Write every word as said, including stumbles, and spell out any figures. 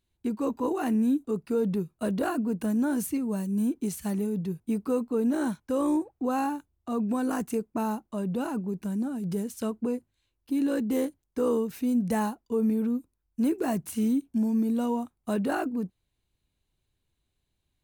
Ìkookò wà ní òkè odò, ọ̀dọ́-àgùntàn náà sì wà ní ìsàlẹ̀ odò. Ìkookò náà tó ń wá ọgbọ́n láti pa ọ̀dọ́-àgùntàn náà jẹ sọ pé, "Kí ló dé tó o fi ń da omi rú nígbà tí mumi lọ́wọ́?" Ọ̀dọ́-àgùntàn